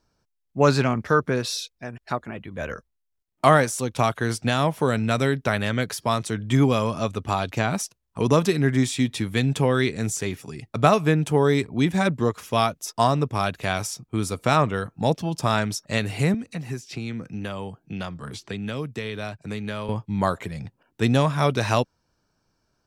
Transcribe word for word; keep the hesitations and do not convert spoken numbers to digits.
Was it on purpose? And how can I do better? All right, Slick Talkers, now for another dynamic sponsored duo of the podcast. I would love to introduce you to Vintory and Safely. About Vintory, we've had Brooke Flotz on the podcast, who is a founder, multiple times, and him and his team know numbers. They know data and they know marketing. They know how to help